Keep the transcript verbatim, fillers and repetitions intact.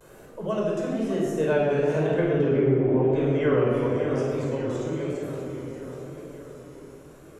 One of the two pieces that I've had the privilege of being able to mirror for Arizona Studios